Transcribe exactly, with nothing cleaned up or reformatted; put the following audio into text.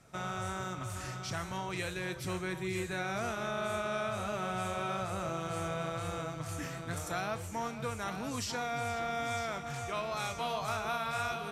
شمایل تو بدیدم، نه صف ماند و نه هوشم یا ابا